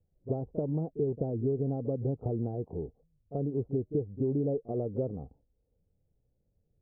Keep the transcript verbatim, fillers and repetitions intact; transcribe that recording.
वास्तवमा एउटा योजनाबद्ध खलनायक हो अनि उसले त्यस जोडीलाई अलग गर्न